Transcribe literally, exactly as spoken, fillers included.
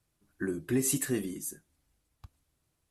Le Plessis-Trévise.